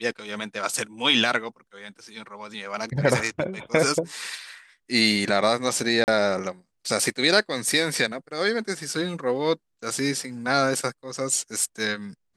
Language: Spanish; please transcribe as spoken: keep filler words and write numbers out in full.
terapia, que obviamente va a ser muy largo, porque obviamente soy un robot y me van a actualizar ese tipo de cosas. Y la verdad no sería lo- O sea, si tuviera conciencia, ¿no? Pero obviamente si soy un robot así sin nada de esas cosas, este.